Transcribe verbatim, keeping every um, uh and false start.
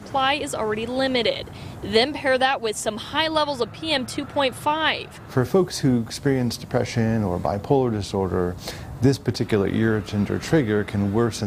Supply is already limited. Then pair that with some high levels of P M two point five. For folks who experience depression or bipolar disorder, this particular irritant or trigger can worsen